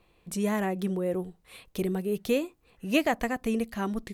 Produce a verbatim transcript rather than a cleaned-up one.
nji ya rangi mwerũ. Kĩrĩma gĩkĩ gĩ gatagatĩ-inĩ ka mũtitũ